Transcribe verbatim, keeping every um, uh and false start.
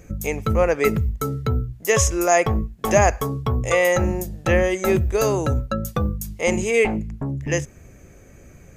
in front of it, just like that, and there you go. And here, let's